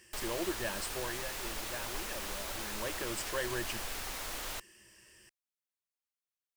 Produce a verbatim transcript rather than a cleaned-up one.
The older guys for you is the guy we know well here in Waco's Trey Richard.